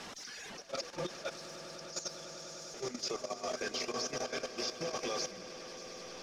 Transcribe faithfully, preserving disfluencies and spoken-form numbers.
Unserer Entschlossenheit nicht nachlassen.